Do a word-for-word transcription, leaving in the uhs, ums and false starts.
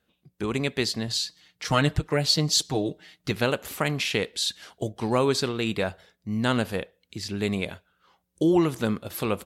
building a business, trying to progress in sport, develop friendships, or grow as a leader, none of it is linear. All of them are full of